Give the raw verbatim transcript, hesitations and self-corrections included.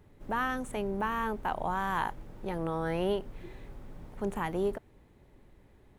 บ้างเซ็งบ้างแต่ว่าอย่างน้อยคุณสาลี่ก็